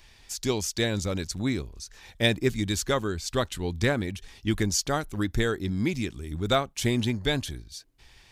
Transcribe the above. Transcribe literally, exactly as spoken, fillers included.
still stands on its wheels, and if you discover structural damage, you can start the repair immediately without changing benches.